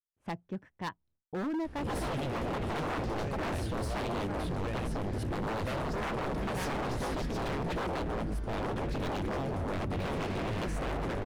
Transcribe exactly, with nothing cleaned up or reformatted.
作曲家、大中康。